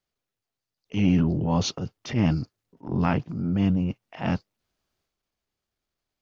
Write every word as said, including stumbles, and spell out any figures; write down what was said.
It was a tent like many at